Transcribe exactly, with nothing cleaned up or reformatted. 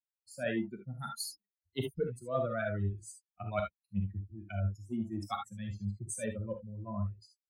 say that perhaps if put into other areas, like communicable uh, diseases, vaccinations could save a lot more lives.